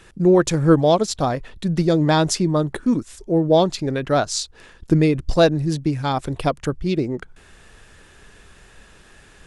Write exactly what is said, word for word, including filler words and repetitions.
Nor, to her modest eye, did the young man seem uncouth or wanting in address. The maid pled in his behalf and kept repeating,